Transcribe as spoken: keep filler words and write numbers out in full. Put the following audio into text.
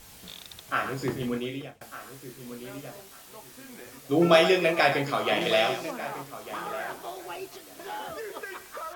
อ่านหนังสือพิมพ์วันนี้หรือยังอ่านหนังสือพิมพ์วันนี้หรือยังรู้ไหมเรื่องนั้นกลายเป็นข่าวใหญ่ไปแล้ว